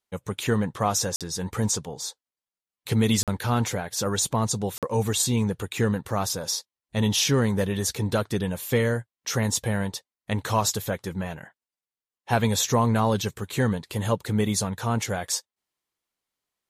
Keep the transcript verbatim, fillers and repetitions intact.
of procurement processes and principles. Committees on contracts are responsible for overseeing the procurement process and ensuring that it is conducted in a fair, transparent, and cost-effective manner. Having a strong knowledge of procurement can help committees on contracts